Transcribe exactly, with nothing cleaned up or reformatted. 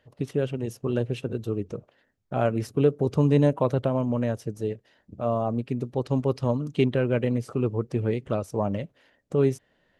সবকিছু আসলে স্কুল লাইফের সাথে জড়িত। আর স্কুলের প্রথম দিনের কথাটা আমার মনে আছে যে আহ, আমি কিন্তু প্রথম প্রথম কিন্ডার গার্ডেন স্কুলে ভর্তি হই ক্লাস ওয়ানে। তো